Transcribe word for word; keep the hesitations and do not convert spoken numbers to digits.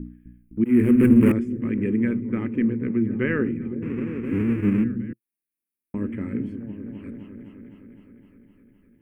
We have been blessed by getting a document that was buried in archives